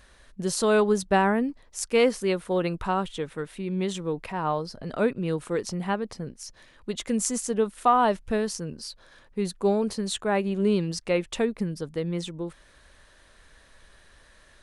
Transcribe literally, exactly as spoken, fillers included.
The soil was barren, scarcely affording pasture for a few miserable cows and oatmeal for its inhabitants, which consisted of five persons, whose gaunt and scraggy limbs gave tokens of their miserable